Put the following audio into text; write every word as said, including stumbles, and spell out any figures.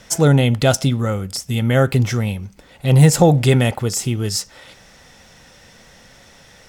wrestler named Dusty Rhodes, the American Dream. And his whole gimmick was he was